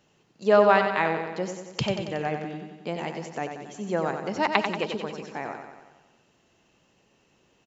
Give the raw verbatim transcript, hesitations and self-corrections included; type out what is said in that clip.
year one I would just camp in the library, then I just study since year one. That's why I can get three point six five.